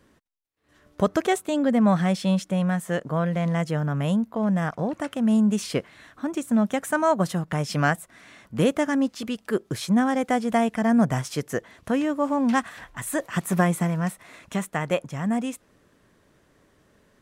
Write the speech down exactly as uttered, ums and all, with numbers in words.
ポッドキャスティングでも配信していますゴールデンラジオのメインコーナー、大竹メインディッシュ。本日のお客様をご紹介します。データが導く失われた時代からの脱出というご本が明日発売されます。キャスターでジャーナリスト